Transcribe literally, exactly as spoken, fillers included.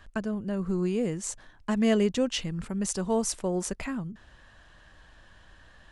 I don't know who he is. I merely judge him from Mister Horsfall's account.